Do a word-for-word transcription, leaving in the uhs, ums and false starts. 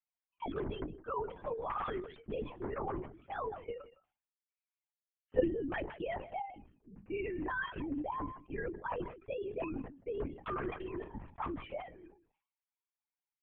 and when they go to the laundry station, no one to tell to. This is my P S A. Do not invest your life savings based on any assumption.